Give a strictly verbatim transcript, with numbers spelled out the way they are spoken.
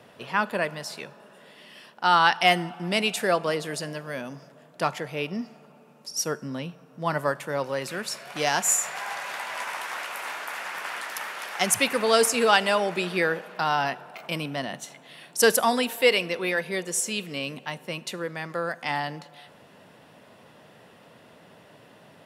How could I miss you? Uh, and many trailblazers in the room. Doctor Hayden, certainly, one of our trailblazers, yes. And Speaker Pelosi, who I know will be here uh, any minute. So it's only fitting that we are here this evening, I think, to remember and